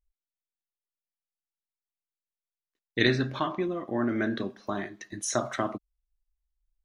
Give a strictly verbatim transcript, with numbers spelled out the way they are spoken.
It is a popular ornamental plant in subtropical